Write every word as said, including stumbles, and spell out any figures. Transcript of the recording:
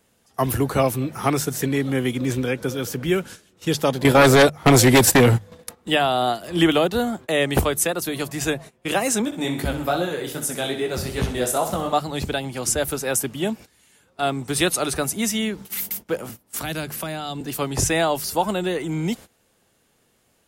am Flughafen. Hannes sitzt hier neben mir, wir genießen direkt das erste Bier. Hier startet die Reise. Hannes, wie geht's dir? Ja, liebe Leute, äh, mich freut sehr, dass wir euch auf diese Reise mitnehmen können, weil ich finde es eine geile Idee, dass wir hier schon die erste Aufnahme machen und ich bedanke mich auch sehr fürs erste Bier. Ähm, bis jetzt alles ganz easy. Freitag, Feierabend, ich freue mich sehr aufs Wochenende. In Nick